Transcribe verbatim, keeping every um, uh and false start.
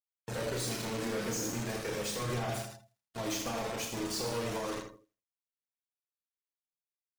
Köszöntöm az üvekező minden kedves tagját, ma is Pál apostol szavaival